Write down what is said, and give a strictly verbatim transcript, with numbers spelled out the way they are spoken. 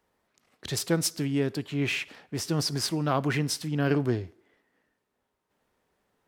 Křesťanství je totiž v jistém smyslu náboženství na ruby.